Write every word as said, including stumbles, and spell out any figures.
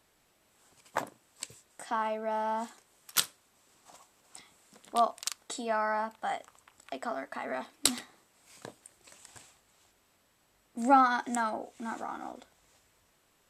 Kyra. Well, Kiara, but I call her Kyra. Ron, no, not Ronald.